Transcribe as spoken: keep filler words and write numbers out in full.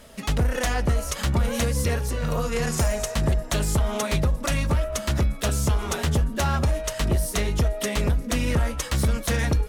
Paradise, мое сердце оверсайз. Это самый добрый вайб, это самое чудо. Если чё, ты набирай. Солнце